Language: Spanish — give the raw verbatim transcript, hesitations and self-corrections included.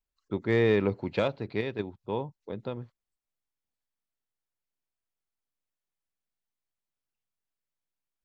¿Tú qué lo escuchaste? ¿Qué? ¿Te gustó? Cuéntame.